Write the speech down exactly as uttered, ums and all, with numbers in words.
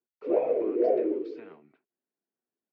Demo sound.